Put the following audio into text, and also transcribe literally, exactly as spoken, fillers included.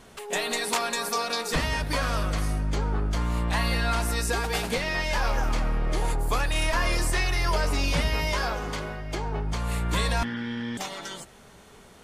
And this one is for the champions. And you lost since I've been getting you. Funny how you said it was the end, yo. You know